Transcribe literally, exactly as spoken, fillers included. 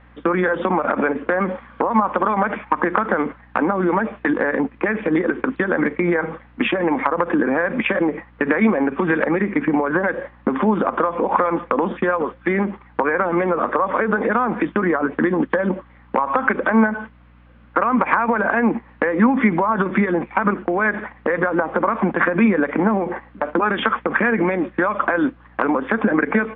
سوريا ثم افغانستان، وهم اعتبروه مجلس حقيقه انه يمثل انتكاسه للاستراتيجيه الامريكيه بشان محاربه الارهاب، بشان تدعيم النفوذ الامريكي في موازنه نفوذ اطراف اخرى مثل روسيا والصين وغيرها من الاطراف، ايضا ايران في سوريا على سبيل المثال. واعتقد ان ترامب حاول ان يوفي بوعده في الانسحاب القوات باعتبارات انتخابيه، لكنه باعتباره شخص خارج من سياق المؤسسات الامريكيه